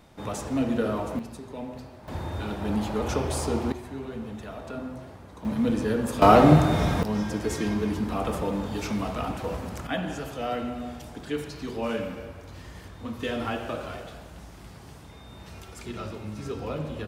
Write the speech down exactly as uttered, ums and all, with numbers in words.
Was immer wieder auf mich zukommt, wenn ich Workshops durchführe in den Theatern, kommen immer dieselben Fragen und deswegen will ich ein paar davon hier schon mal beantworten. Eine dieser Fragen betrifft die Rollen und deren Haltbarkeit. Es geht also um diese Rollen, die hier